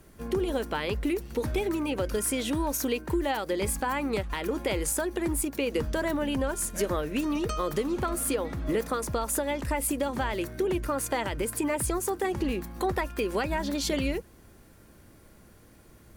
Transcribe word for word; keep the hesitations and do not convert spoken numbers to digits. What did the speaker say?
Tous les repas inclus pour terminer votre séjour sous les couleurs de l'Espagne à l'hôtel Sol Príncipe de Torremolinos durant huit nuits en demi-pension. Le transport Sorel-Tracy Dorval et tous les transferts à destination sont inclus. Contactez Voyage Richelieu